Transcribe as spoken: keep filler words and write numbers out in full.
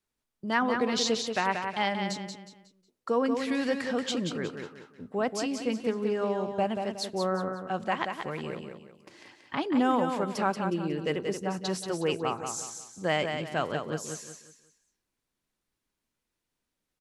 Now we're going to shift back and going through the coaching group. What do you think the real benefits were of that for you? I know from talking to you that it was not just the weight loss that you felt like was